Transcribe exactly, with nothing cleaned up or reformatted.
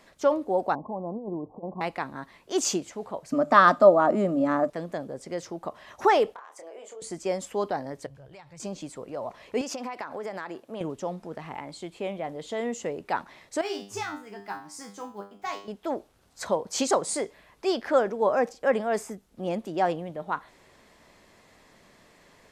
中国管控的秘鲁前海港啊一起出口什么大豆啊、玉米啊等等的这个出口，会把整个运输时间缩短了整个两个星期左右啊。尤其前海港位在哪里？秘鲁中部的海岸是天然的深水港，所以这样子一个港是中国一带一路起手式，立刻如果二二零二四年底要营运的话。